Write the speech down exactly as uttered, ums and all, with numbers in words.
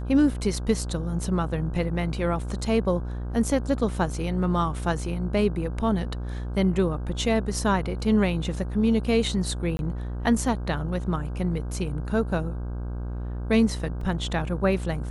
He moved his pistol and some other impedimenta off the table, and set Little Fuzzy and Mamma Fuzzy and Baby upon it, then drew up a chair beside it in range of the communication screen, and sat down with Mike and Mitzi and Coco. Rainsford punched out a wavelength